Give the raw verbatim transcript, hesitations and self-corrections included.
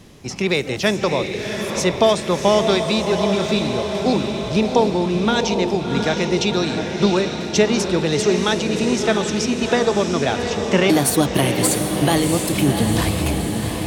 Scrivete cento volte: se posto foto e video di mio figlio, uno, gli impongo un'immagine pubblica che decido io. Due, c'è il rischio che le sue immagini finiscano sui siti pedopornografici. Tre, la sua privacy vale molto più di un like.